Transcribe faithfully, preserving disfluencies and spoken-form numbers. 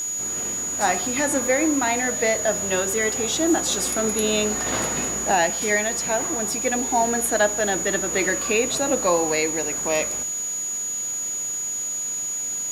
Uh, he has a very minor bit of nose irritation. That's just from being uh, here in a tub. Once you get him home and set up in a bit of a bigger cage, that'll go away really quick.